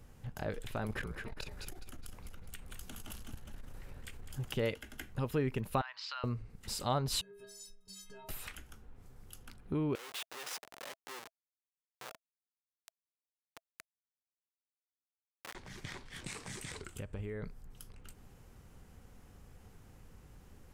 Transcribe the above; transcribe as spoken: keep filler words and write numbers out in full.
I, if I'm correct. Okay, hopefully we can find some on-surface stuff. Ooh, Keppa here.